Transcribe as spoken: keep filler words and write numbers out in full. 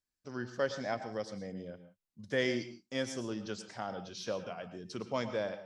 the refreshing after WrestleMania, they instantly just kind of just shelved the idea to the point that